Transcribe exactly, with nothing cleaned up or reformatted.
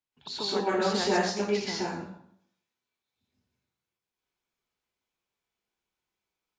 su valor se ha estabilizado.